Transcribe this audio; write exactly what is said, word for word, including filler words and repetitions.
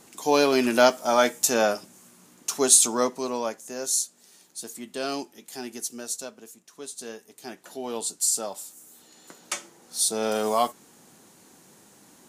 coiling it up, I like to twist the rope a little like this. So if you don't, it kind of gets messed up, but if you twist it, it kind of coils itself. So I'll